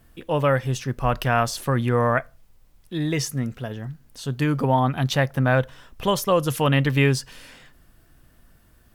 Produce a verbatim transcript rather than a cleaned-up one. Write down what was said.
other history podcasts for your listening pleasure. So do go on and check them out. Plus loads of fun interviews.